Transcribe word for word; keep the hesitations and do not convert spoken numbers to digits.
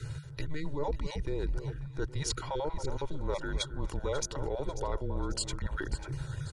It may well be, then, that these columns of letters were the last of all the Bible words to be written.